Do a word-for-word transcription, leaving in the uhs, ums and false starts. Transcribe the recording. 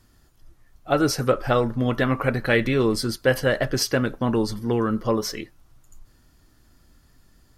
Others have upheld more democratic ideals as better epistemic models of law and policy.